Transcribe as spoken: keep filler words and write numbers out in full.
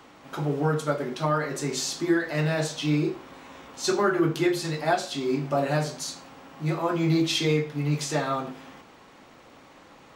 A couple words about the guitar. It's a Spear N S G, similar to a Gibson S G, but it has its own unique shape, unique sound.